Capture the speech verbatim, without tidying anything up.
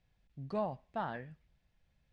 Gapar.